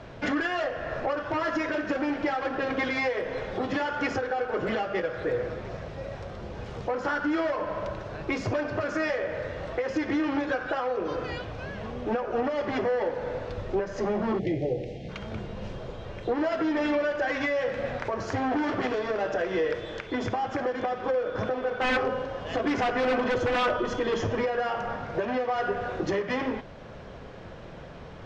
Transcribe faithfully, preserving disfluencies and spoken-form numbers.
जुड़े और पांच एकड़ जमीन के आवंटन के लिए गुजरात की सरकार को हिला के रखते हैं। और साथियों, इस मंच पर से ऐसी भी उम्मीद रखता हूं, न ऊना भी हो न सिंगूर भी हो। ऊना भी नहीं होना चाहिए और सिंगूर भी नहीं होना चाहिए। इस बात से मेरी बात को खत्म करता हूं। सभी साथियों ने मुझे सुना, इसके लिए शुक्रिया, धन्यवाद। जय भीम।